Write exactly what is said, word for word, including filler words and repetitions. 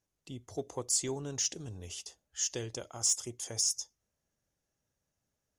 Die Proportionen stimmen nicht, stellte Astrid fest.